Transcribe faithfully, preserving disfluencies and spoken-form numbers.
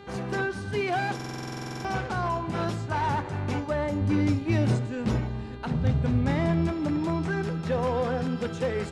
To see her on the sly the way you used to. I think the man in the moon's enjoying the chase.